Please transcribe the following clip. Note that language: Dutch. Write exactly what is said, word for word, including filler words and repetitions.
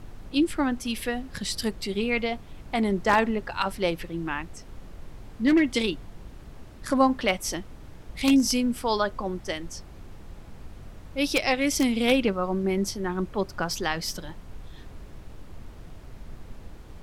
informatieve, gestructureerde en een duidelijke aflevering maakt. Nummer drie. Gewoon kletsen. Geen zinvolle content. Weet je, er is een reden waarom mensen naar een podcast luisteren.